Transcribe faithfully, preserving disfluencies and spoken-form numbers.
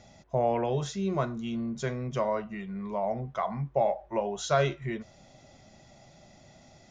何老師問現正在元朗錦壆路西薈